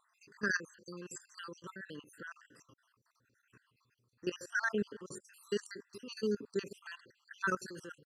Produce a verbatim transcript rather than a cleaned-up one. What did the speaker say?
classrooms and learning from it. The assignment was to visit two different houses of